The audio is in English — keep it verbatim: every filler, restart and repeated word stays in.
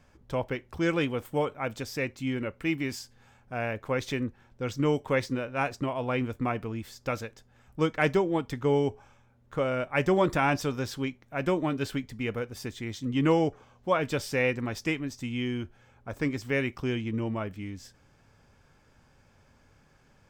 topic. Clearly, with what I've just said to you in a previous uh, question, there's no question that that's not aligned with my beliefs, does it? Look, I don't want to go... Uh, I don't want to answer this week. I don't want this week to be about the situation. You know what I've just said in my statements to you. I think it's very clear you know my views.